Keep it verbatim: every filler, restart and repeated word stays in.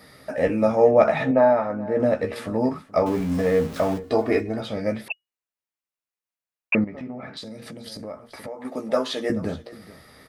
اللي هو احنا عندنا الفلور او ال- او الطابق اللي انا شغال فيه ميتين واحد شغال في نفس الوقت، فهو بيكون دوشه جدا.